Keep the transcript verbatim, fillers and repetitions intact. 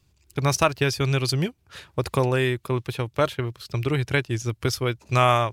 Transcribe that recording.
На старті я цього не розумів. От коли, коли почав перший випуск, там другий, третій записувати на